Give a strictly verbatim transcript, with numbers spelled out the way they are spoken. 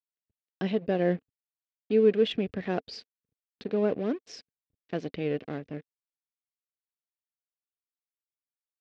I had better. You would wish me, perhaps, to go at once? Hesitated Arthur.